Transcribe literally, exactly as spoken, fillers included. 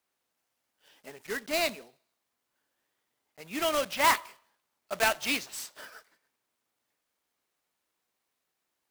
And if you're Daniel and you don't know jack about Jesus,